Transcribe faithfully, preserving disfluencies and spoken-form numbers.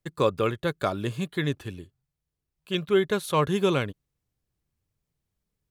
ଏ କଦଳୀଟା କାଲି ହିଁ କିଣିଥିଲି, କିନ୍ତୁ ଏଇଟା ସଢ଼ିଗଲାଣି ।